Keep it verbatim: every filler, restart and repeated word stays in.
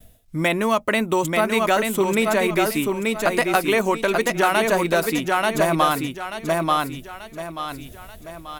ਮੈਨੂੰ ਆਪਣੇ ਦੋਸਤਾਂ ਦੀ ਗੱਲ ਸੁਣਨੀ ਚਾਹੀਦੀ ਸੀ ਅਤੇ ਅਗਲੇ ਹੋਟਲ ਵਿੱਚ ਜਾਣਾ ਚਾਹੀਦਾ ਸੀ। ਮਹਿਮਾਨ ਮਹਿਮਾਨ ਮਹਿਮਾਨ ਮਹਿਮਾਨ